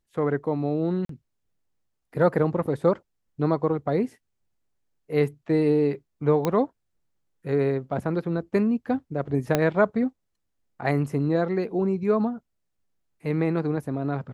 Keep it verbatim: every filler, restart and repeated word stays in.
sobre como un, creo que era un profesor, no me acuerdo el país, este logró, eh, basándose en una técnica de aprendizaje rápido, a enseñarle un idioma en menos de una semana a las